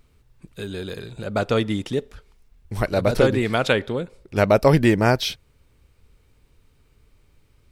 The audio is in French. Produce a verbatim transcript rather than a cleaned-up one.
le, le, la bataille des clips. Ouais, la, la bataille, bataille des... des matchs avec toi. La bataille des matchs.